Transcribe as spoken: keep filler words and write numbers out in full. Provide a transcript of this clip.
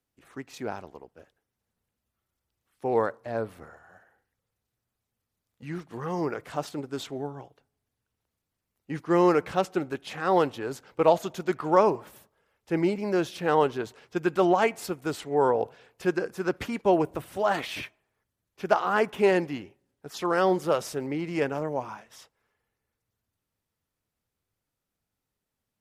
It freaks you out a little bit. Forever. You've grown accustomed to this world. You've grown accustomed to the challenges, but also to the growth, to meeting those challenges, to the delights of this world, to the, to the people with the flesh, to the eye candy that surrounds us in media and otherwise.